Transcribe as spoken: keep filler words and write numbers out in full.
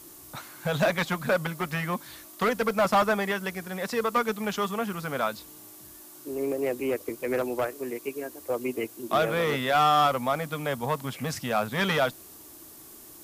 अल्लाह का शुक्र है बिल्कुल ठीक हूँ। थोड़ी तबीयत नासाज है मेरी आज, लेकिन इतनी नहीं। अच्छा ये बताओ कि तुमने शो सुना शुरू से मेरा आज? नहीं मैंने अभी एक्टिव मेरा मोबाइल को लेके गया था तो अभी देख लिया। अरे यार मानी तुमने बहुत कुछ मिस किया आज, रियली आज